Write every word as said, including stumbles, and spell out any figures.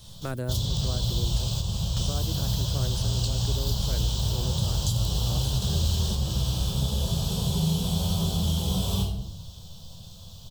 Madam, replied the Winter, provided I can find some of my good old friends of former times, I will ask them.